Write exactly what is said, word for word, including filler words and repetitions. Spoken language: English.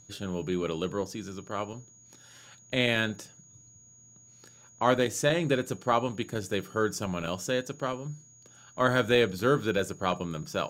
will be what a liberal sees as a problem. And are they saying that it's a problem because they've heard someone else say it's a problem? Or have they observed it as a problem themselves?